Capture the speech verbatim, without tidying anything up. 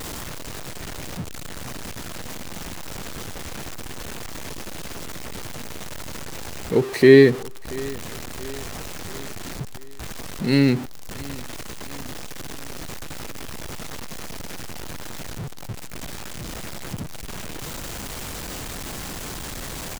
اوكي. امم